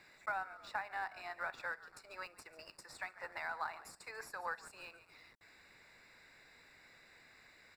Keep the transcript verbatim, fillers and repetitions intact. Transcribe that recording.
from China and Russia are continuing to meet to strengthen their alliance too, so we're seeing